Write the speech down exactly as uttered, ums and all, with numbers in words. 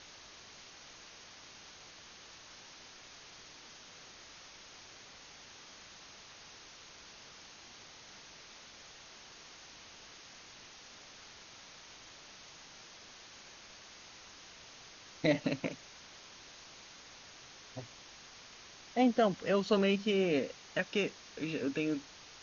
É, então, eu sou meio que. É porque eu tenho